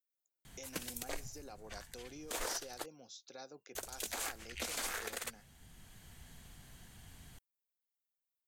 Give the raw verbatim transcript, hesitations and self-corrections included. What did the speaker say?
En animales de laboratorio se ha demostrado que pasa a leche materna.